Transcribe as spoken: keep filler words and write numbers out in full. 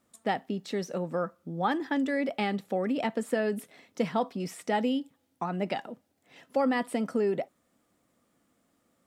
that features over one hundred forty episodes to help you study on the go. Formats include